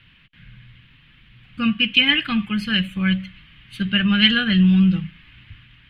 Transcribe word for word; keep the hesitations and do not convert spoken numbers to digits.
Compitió en el concurso de Ford Supermodelo del Mundo.